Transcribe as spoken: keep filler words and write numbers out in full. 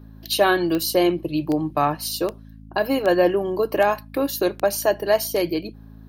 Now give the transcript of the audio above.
Marciando sempre di buon passo, aveva da lungo tratto sorpassata la sedia di